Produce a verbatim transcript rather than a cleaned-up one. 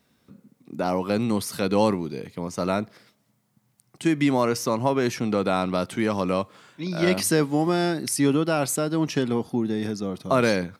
در واقع نسخه دار بوده که مثلا توی بیمارستان ها بهشون دادن و توی حالا این یک سوم سی و دو درصد اون چهل خورده هزار تا. آره